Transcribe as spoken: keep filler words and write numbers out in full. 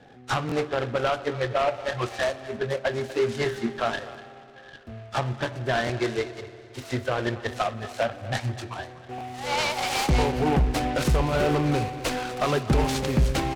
हमने करबला के मैदान में हुसैन इब्ने अली से ये सीखा है, हम कट जाएंगे लेकिन किसी जालिम के सामने सर नहीं झुकाएंगे।